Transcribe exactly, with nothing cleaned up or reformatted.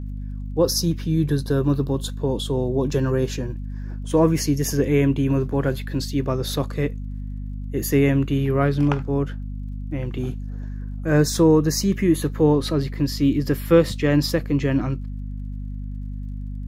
what C P U does the motherboard support, or what generation. So obviously this is an A M D motherboard, as you can see by the socket. It's A M D Ryzen motherboard, A M D. Uh, so the C P U it supports, as you can see, is the first gen, second gen and